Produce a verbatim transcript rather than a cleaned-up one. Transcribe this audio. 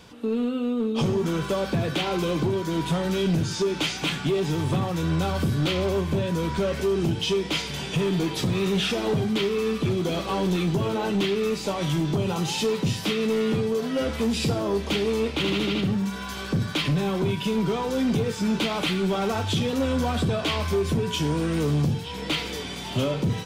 Who'da thought that dollar would've turned into six years of on and off love and a couple of chicks in between, showing me you the only one I need. Saw you when I'm sixteen and you were looking so clean. Now we can go and get some coffee while I chill and watch The Office with you. Huh?